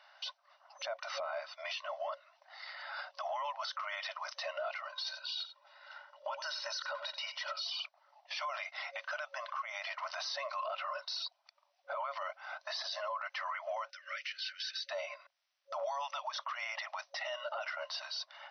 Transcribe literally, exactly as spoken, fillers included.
Chapter five, Mishnah one. The world was created with ten utterances. What does this come to teach us? Surely it could have been created with a single utterance. However, this is in order to reward the righteous who sustain. The world that was created with ten utterances